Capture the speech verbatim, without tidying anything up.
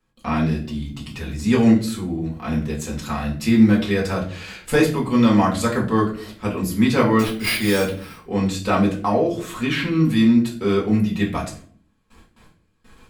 eine die Digitalisierung zu einem der zentralen Themen erklärt hat. Facebook-Gründer Mark Zuckerberg hat uns Metaverse beschert und damit auch frischen Wind äh, um die Debatte.